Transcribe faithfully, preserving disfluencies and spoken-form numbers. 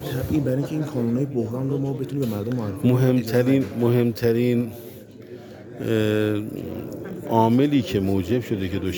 این برای اینکه این کانونهای بحران رو ما بتونیم به مردم معرفی کنیم. مهمترین مهمترین عاملی که موجب شده که